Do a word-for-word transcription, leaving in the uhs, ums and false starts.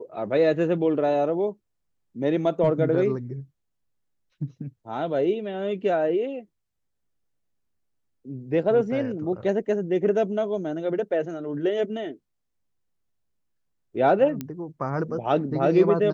और भाई ऐसे से बोल रहा है यार वो, मेरी मत और कट डर गई। लग गया। हाँ भाई मैं क्या है ये, देखा था होता सीन है वो थोड़ा। कैसे कैसे देख रहे थे अपना को, मैंने कहा बेटा पैसे ना लूट ले अपने, याद है। हाँ देखो पहाड़ पर, भाग लेकिन भागे ये भी बात थे मैं